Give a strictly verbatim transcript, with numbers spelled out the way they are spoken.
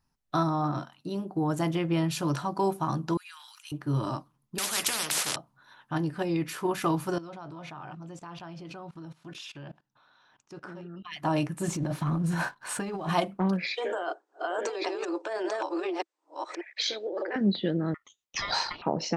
呃，英国在这边首套购房都有那个优惠政策，然后你可以出首付的多少多少，然后再加上一些政府的扶持，就可以嗯，买到一个自己的房子。所以我还哦，是真的呃特别感觉有个伴，但我跟人家我是我感觉呢，好像。